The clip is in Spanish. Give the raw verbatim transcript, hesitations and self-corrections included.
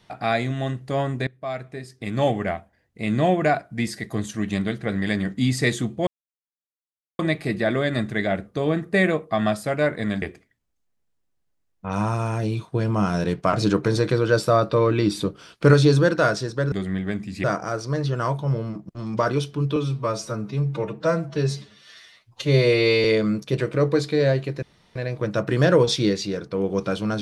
hay un montón de partes en obra, en obra, dizque construyendo el Transmilenio. Y se supone que ya lo deben entregar todo entero a más tardar en el siete. Ay, hijo de madre, parce, yo pensé que eso ya estaba todo listo. Pero si es verdad, si es verdad, dos mil veintisiete. has mencionado como un- un varios puntos bastante importantes que, que yo creo pues que hay que tener en cuenta. Primero, sí es cierto, Bogotá es una